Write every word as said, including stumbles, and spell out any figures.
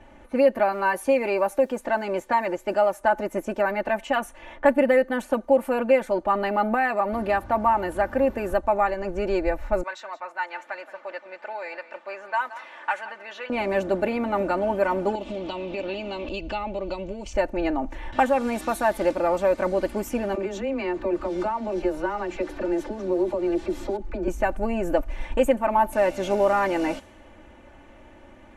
Ветра на севере и востоке страны местами достигало ста тридцати километров в час. Как передает наш СОБКОР ФРГ Шолпан Найманбаева, многие автобаны закрыты из-за поваленных деревьев. С большим опозданием в столице ходят метро и электропоезда. А ЖД-движение между Бременом, Ганновером, Дортмундом, Берлином и Гамбургом вовсе отменено. Пожарные спасатели продолжают работать в усиленном режиме. Только в Гамбурге за ночь экстренные службы выполнили пятьсот пятьдесят выездов. Есть информация о тяжело раненых.